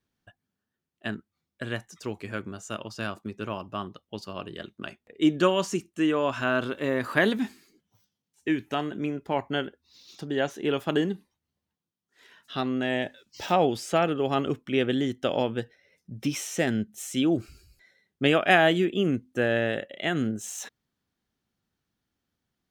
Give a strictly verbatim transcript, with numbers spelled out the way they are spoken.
en rätt tråkig högmässa och så har jag haft mitt radband och så har det hjälpt mig. Idag sitter jag här eh, själv utan min partner Tobias Elof Hadin. Han eh, pausar då han upplever lite av dissentio. Men jag är ju inte ens.